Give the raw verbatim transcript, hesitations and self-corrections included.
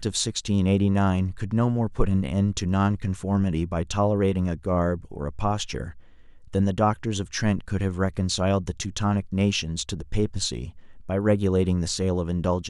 of sixteen eighty-nine could no more put an end to nonconformity by tolerating a garb or a posture than the doctors of Trent could have reconciled the Teutonic nations to the papacy by regulating the sale of indulgences.